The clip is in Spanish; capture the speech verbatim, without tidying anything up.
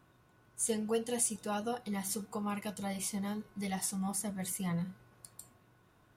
Se encuentra situado en la subcomarca tradicional de la Somoza Berciana.